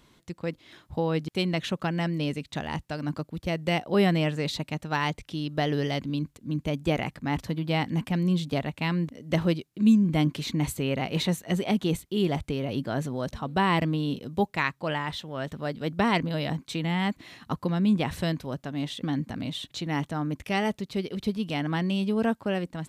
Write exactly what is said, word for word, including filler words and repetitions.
hogy, hogy tényleg sokan nem nézik családtagnak a kutyát, de olyan érzéseket vált ki belőled, mint, mint egy gyerek, mert hogy ugye nekem nincs gyerekem, de hogy minden kis neszére, és ez, ez egész életére igaz volt. Ha bármi bokákolás volt, vagy, vagy bármi olyat csinált, akkor már mindjárt fönt voltam, és mentem, és csináltam, amit kellett, úgyhogy, úgyhogy igen, már négy órakor levittem,